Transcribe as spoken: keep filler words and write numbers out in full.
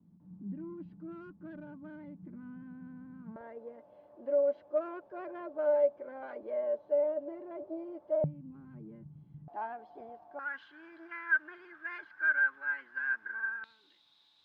Дружко, каравай крає, дружко, каравай крає, семеро дітей має, та всі з кошелями весь каравай забрали.